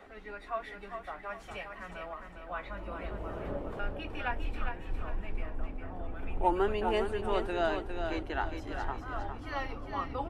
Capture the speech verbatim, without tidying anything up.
所以这个超市就是早上七点开门，晚晚上九点关门。呃 ，Giti La 机场是从那边的，然后我们明天我们明天是坐这个 Giti La 机场。现在往东